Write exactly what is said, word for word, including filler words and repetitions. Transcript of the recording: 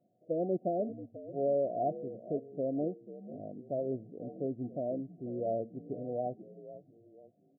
family time for us as a church family. Um, it's always an encouraging time to uh, get to interact